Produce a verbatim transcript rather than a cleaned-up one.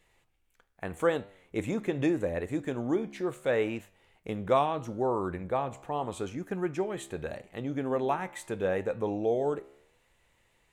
And friend, if you can do that, if you can root your faith in God's Word and God's promises, you can rejoice today and you can relax today that the Lord